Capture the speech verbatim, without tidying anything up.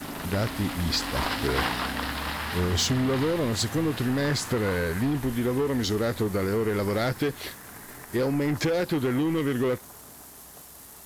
dati Istat. Eh, sul lavoro, nel secondo trimestre l'input di lavoro misurato dalle ore lavorate è aumentato dell'uno virgola